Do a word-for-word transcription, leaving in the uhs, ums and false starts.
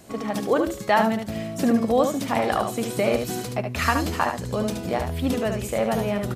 hat und damit zu einem großen Teil auch sich selbst erkannt hat und ja, viel über sich selber lernen